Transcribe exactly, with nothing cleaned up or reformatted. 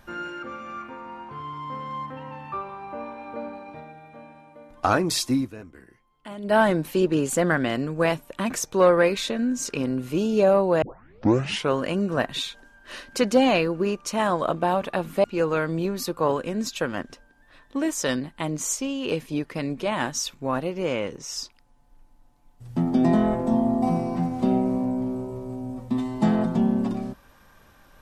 I'm Steve Ember. And I'm Phoebe Zimmerman with Explorations in V O A Partial English. Today we tell about a popular musical instrument. Listen and see if you can guess what it is.